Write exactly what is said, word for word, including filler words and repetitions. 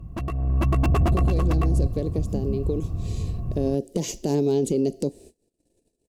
koko elämänsä pelkästään niin kuin, ö, tähtäämään sinne top